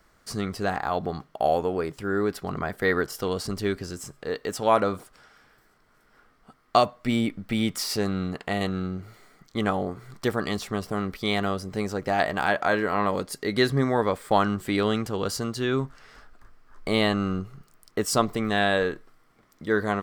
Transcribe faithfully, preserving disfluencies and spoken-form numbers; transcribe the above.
listening to that album all the way through. It's one of my favorites to listen to because it's it's a lot of upbeat beats and and you know, different instruments thrown in, pianos and things like that. And I I don't know, it's it gives me more of a fun feeling to listen to, and it's something that you're kind of